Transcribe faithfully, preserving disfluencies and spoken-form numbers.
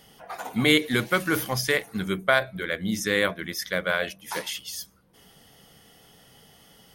Mais le peuple français ne veut pas de la misère, de l'esclavage, du fascisme.